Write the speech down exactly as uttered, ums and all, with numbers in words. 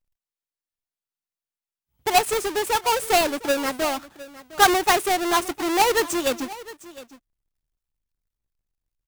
Preciso do seu conselho, treinador. Como vai ser o nosso primeiro dia de...